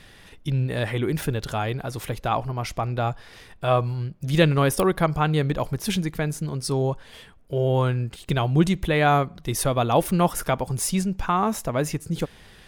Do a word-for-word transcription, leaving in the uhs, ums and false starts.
in äh, Halo Infinite rein, also vielleicht da auch nochmal spannender. Ähm, wieder eine neue Story-Kampagne, mit auch mit Zwischensequenzen und so. Und genau, Multiplayer, die Server laufen noch. Es gab auch einen Season Pass, da weiß ich jetzt nicht, ob